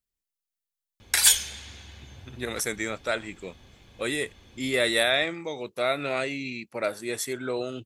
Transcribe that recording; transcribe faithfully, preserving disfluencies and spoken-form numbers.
Yo me sentí nostálgico. Oye, ¿y allá en Bogotá no hay, por así decirlo, un